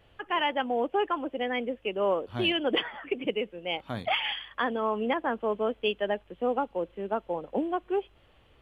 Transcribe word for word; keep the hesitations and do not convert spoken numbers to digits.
だからじゃもう遅いかもしれないんですけど、はい、っていうのではなくてですね、はい、あの皆さん想像していただくと小学校中学校の音楽